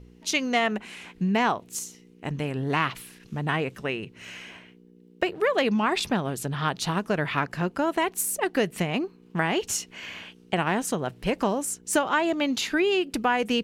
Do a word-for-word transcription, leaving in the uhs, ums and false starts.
watching them melt, and they laugh maniacally. But really, marshmallows and hot chocolate or hot cocoa, that's a good thing, right? And I also love pickles. So I am intrigued by the